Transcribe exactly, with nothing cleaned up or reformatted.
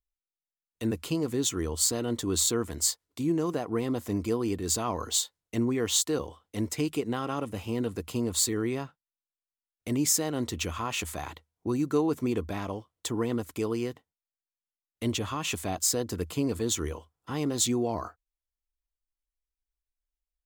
And the king of Israel said unto his servants, Do you know that Ramoth in Gilead is ours, and we are still, and take it not out of the hand of the king of Syria? And he said unto Jehoshaphat, Will you go with me to battle, to Ramoth Gilead? And Jehoshaphat said to the king of Israel, I am as you are.